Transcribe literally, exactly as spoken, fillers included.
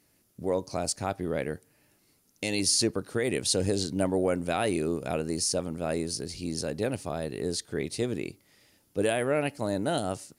world-class copywriter, and he's super creative. So his number one value out of these seven values that he's identified is creativity. But ironically enough,